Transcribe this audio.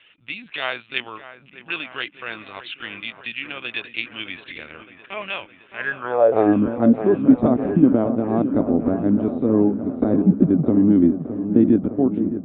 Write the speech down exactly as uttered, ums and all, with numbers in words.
these guys, they were really great friends off screen. Did, did you know they did eight movies together? Oh, no. I didn't realize. Um, I'm supposed to be talking about The Odd Couple, but I'm just so excited that they did so many movies. They did The Fortune.